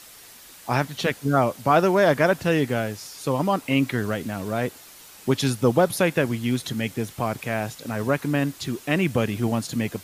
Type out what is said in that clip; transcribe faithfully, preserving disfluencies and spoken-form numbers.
I have to check it out. By the way, I gotta tell you guys. So I'm on Anchor right now, right? Which is the website that we use to make this podcast, and I recommend to anybody who wants to make a